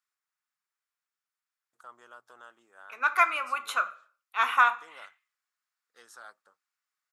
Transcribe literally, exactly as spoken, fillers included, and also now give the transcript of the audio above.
Cambie la tonalidad. Que no cambie mucho. Ajá. Exacto.